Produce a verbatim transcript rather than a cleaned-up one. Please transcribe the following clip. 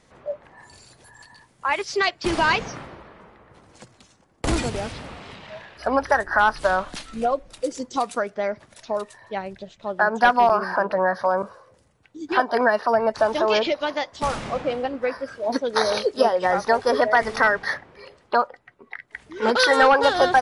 I just sniped two guys. Nobody else. Someone's got a crossbow. Nope, it's a tarp right there. Tarp. Yeah, I just called it. I'm double hunting rifling. Yeah. Hunting rifling, it sounds so weird. Don't get hit by that tarp. Okay, I'm gonna break this wall so the Yeah, guys, don't get hit by the tarp. Don't. Make sure no one gets hit by